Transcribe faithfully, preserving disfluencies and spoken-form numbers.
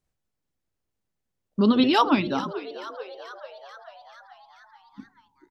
Bunu biliyor muydun?